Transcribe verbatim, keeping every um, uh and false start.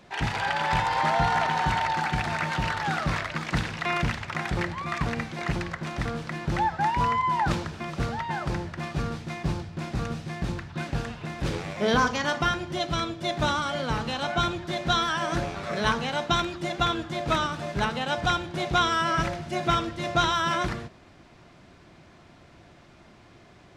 Look at a bumpty bumpty bar, look at a bumpty bar, look at a bumpty bumpty bar, look at a bumpty bar, bumpty bar.